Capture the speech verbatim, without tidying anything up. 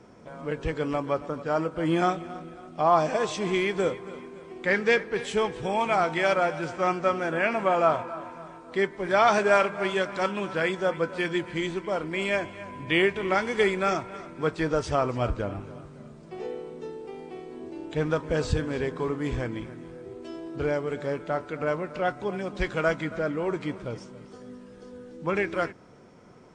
बैठे गल्लां बातां चल पईयां। आ है शहीद, कहंदे पिछों फोन आ गया राजस्थान का मैं रहन वाला कि पचास हजार रुपया कल नूं चाहीदा, बच्चे की फीस भरनी है, डेट लंघ गई ना बच्चे का साल मर जाना। कहंदा पैसे मेरे कोल भी है नहीं। ड्राइवर कहे ट्रक ड्राइवर ट्रक उन्हें उत्थे खड़ा किया, लोड किया, बड़े ट्रक